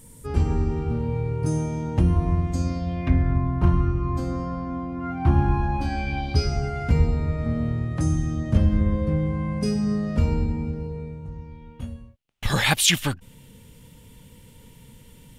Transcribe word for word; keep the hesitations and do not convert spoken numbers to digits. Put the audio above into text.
Perhaps you forgot.